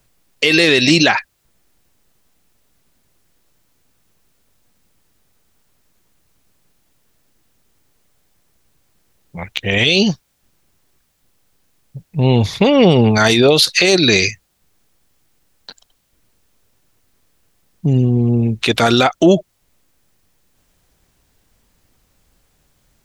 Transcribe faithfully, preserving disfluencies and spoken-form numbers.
L de lila. Ok. Uh-huh. Hay dos L. Mm, ¿qué tal la U?